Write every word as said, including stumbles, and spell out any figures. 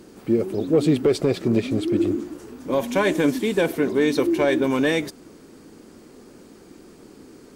Beautiful. What's his best nest conditions, Pigeon? Well, I've tried him three different ways. I've tried him on eggs,